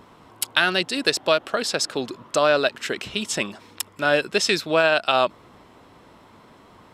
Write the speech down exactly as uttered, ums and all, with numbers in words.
And they do this by a process called dielectric heating. Now, this is where uh,